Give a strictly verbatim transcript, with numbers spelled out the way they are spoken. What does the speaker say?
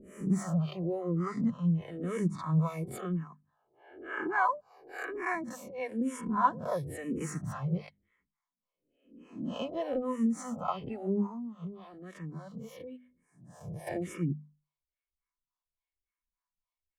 I will look and notice why I don't know. Well, at least Hogwarts is excited. Even though Missus Okiwu, who had much love history, fell asleep.